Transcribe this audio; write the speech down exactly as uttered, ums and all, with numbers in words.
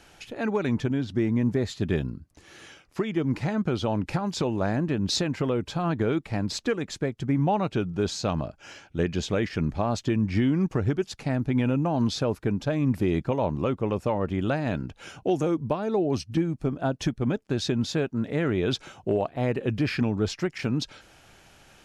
and Wellington is being invested in. Freedom campers on council land in central Otago can still expect to be monitored this summer. Legislation passed in June prohibits camping in a non-self-contained vehicle on local authority land, although bylaws do perm- uh, to permit this in certain areas or add additional restrictions.